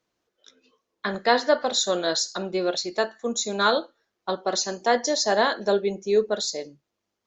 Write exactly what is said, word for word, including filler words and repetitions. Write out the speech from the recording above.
En cas de persones amb diversitat funcional, el percentatge serà del vint-i-u per cent.